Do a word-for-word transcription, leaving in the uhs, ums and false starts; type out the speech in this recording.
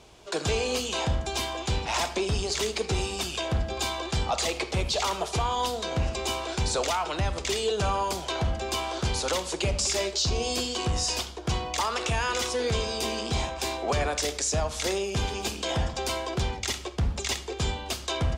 Look at me, happy as we could be. I'll take a picture on my phone, so I will never be alone. So don't forget to say cheese on the count of three when I take a selfie.